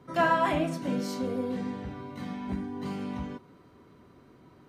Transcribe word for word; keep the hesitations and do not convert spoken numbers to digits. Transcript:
ก็ให้ไปเชื่อ